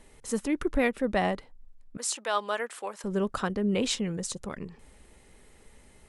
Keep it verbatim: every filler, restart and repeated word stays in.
As the three prepared for bed, Mister Bell muttered forth a little condemnation of Mister Thornton.